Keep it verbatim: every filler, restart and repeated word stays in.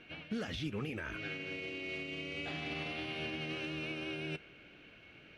La Gironina.